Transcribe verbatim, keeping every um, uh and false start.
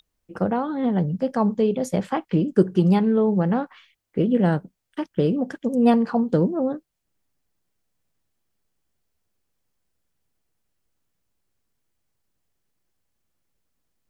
ở đó hay là những cái công ty đó sẽ phát triển cực kỳ nhanh luôn, và nó kiểu như là phát triển một cách nhanh không tưởng luôn á.